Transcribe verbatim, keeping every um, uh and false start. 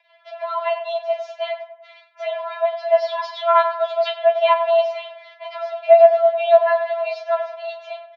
You know, I needed sleep. Then we went to this restaurant, which was pretty amazing. It was a beautiful meal, and then we started eating.